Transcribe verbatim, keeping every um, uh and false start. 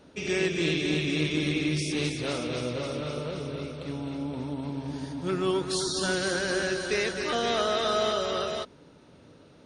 गली से जाए क्यों रुखसत